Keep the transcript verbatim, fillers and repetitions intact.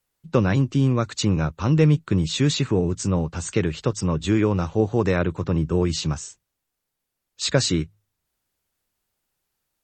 コビッドナインティーン ワクチンがパンデミックに終止符を打つのを助ける一つの重要な方法であることに同意します。しかし、